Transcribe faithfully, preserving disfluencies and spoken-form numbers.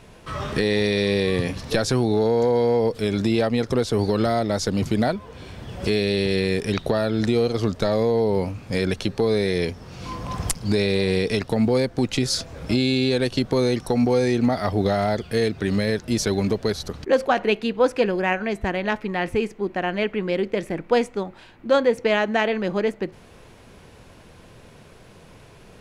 Eh, ya se jugó el día miércoles, se jugó la, la semifinal, eh, el cual dio resultado el equipo de, de el combo de Puchis y el equipo del combo de Dilma a jugar el primer y segundo puesto. Los cuatro equipos que lograron estar en la final se disputarán el primero y tercer puesto, donde esperan dar el mejor espectáculo.